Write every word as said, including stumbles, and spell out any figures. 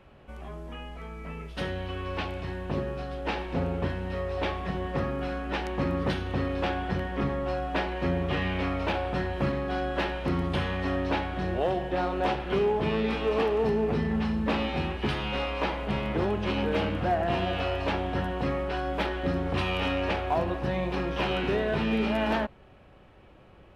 All the things you left behind.